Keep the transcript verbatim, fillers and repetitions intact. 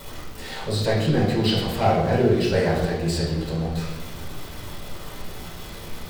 Azután kiment József a fáraó elől, és bejárta egész Egyiptomot.